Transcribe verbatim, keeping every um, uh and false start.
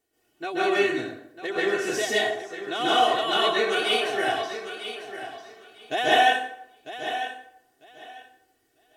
No, no, wait a minute. They were, they were cassettes. They were, no, no, no, they were eight tracks. That, that, that.